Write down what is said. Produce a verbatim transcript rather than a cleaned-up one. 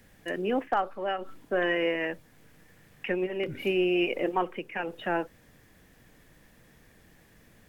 New South Wales uh, community uh, multicultural